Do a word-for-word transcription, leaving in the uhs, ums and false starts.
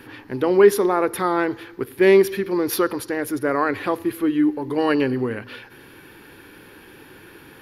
And don't waste a lot of time with things, people, and circumstances that aren't healthy for you or going anywhere.